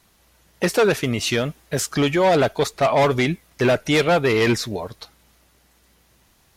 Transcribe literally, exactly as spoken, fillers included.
Esta definición excluyó a la Costa Orville de la Tierra de Ellsworth.